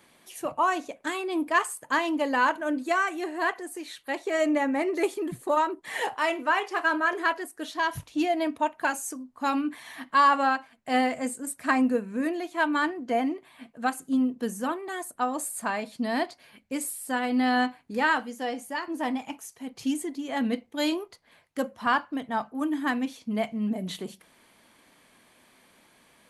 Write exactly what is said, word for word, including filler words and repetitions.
Für euch einen Gast eingeladen und ja, ihr hört es, ich spreche in der männlichen Form. Ein weiterer Mann hat es geschafft, hier in den Podcast zu kommen, aber äh, es ist kein gewöhnlicher Mann, denn was ihn besonders auszeichnet, ist seine, ja, wie soll ich sagen, seine Expertise, die er mitbringt, gepaart mit einer unheimlich netten Menschlichkeit.